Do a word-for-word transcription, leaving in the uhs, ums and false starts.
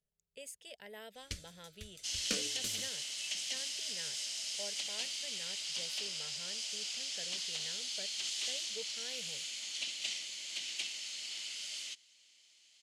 इसके अलावा महावीर, ऋषभनाथ, शांतिनाथ और पार्श्वनाथ जैसे महान तीर्थंकरों के नाम पर कई गुफाएं हैं।